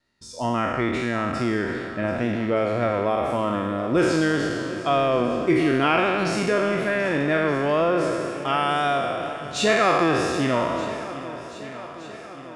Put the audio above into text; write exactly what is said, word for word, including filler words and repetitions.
on our Patreon tier, and I think you guys will have a lot of fun. And uh, listeners, uh, if you're not an E C W fan and never was, uh, check out this, you know,